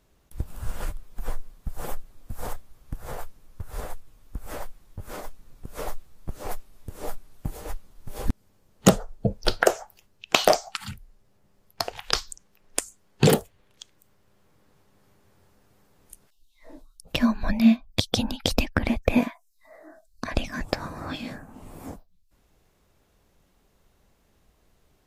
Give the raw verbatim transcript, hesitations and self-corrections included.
今日もね、聞きに来てくれてありがとうよ。